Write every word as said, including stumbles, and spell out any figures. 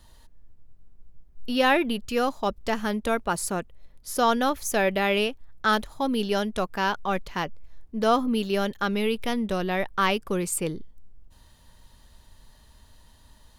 ইয়াৰ দ্বিতীয় সপ্তাহান্তৰ পাছত ছন অফ চৰ্দাৰে আঠ শ মিলিয়ন টকা অৰ্থাৎ দহ মিলিয়ন আমেৰিকান ডলাৰ আয় কৰিছিল।